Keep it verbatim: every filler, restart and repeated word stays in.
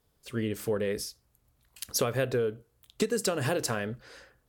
three to four days. So I've had to get this done ahead of time